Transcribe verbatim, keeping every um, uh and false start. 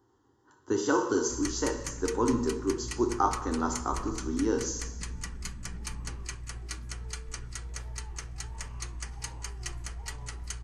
The shelters which sets the volunteer groups put up can last up to three years.